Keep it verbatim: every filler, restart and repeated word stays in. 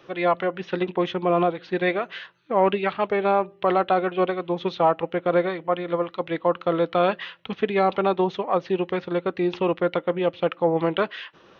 अगर यहाँ पे अभी सेलिंग पोजीशन बनाना रिस्की रहेगा और यहाँ पे ना पहला टारगेट जो रहेगा दो सौ साठ रुपये का रहेगा। एक बार ये लेवल का ब्रेकआउट कर लेता है तो फिर यहाँ पे ना दो सौ अस्सी रुपये से लेकर तीन सौ रुपये तक का भी अपसाइड का मूवमेंट है।